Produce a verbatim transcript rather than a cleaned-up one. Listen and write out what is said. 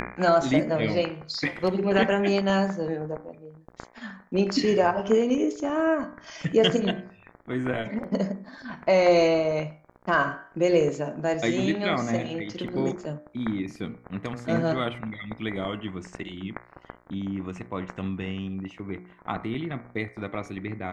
Nossa, não, Limão. gente. Vou mudar pra Minas, vou mudar pra Minas. Mentira, ai, que delícia! E assim, Pois é. é, tá, beleza. Aí o Barzinho, litrão, né? Aí, centro, tipo, litrão. isso. Então, centro eu Aham. acho um lugar muito legal de você ir. E você pode também, deixa eu ver. Ah, tem ali na- perto da Praça Liberdade.